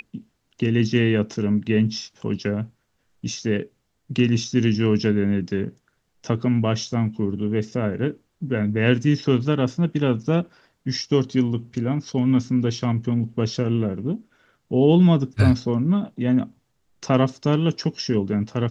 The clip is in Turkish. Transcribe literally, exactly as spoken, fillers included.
geleceğe yatırım, genç hoca, işte geliştirici hoca denedi, takım baştan kurdu vesaire. Yani verdiği sözler aslında biraz da üç dört yıllık plan, sonrasında şampiyonluk başarılardı. O olmadıktan Evet. sonra yani taraftarla çok şey oldu. Yani taraf